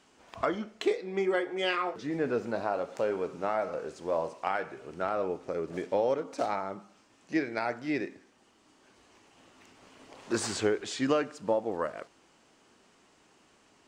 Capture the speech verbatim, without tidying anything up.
Are you kidding me right meow? Gina doesn't know how to play with Nyla as well as I do. Nyla will play with me all the time. Get it, now get it. This is her, she likes bubble wrap.